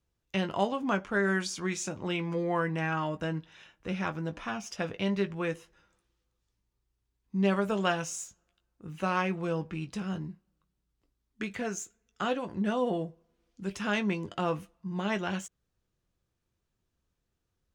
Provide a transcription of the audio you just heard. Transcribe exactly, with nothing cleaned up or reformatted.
And all of my prayers recently, more now than they have in the past, have ended with, nevertheless, thy will be done. Because I don't know the timing of my last